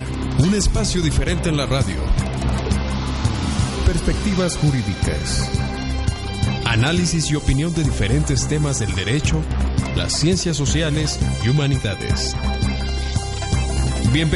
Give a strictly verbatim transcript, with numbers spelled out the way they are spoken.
Un espacio diferente en la radio. Perspectivas jurídicas. Análisis y opinión de diferentes temas del derecho, las ciencias sociales y humanidades. Bienvenidos.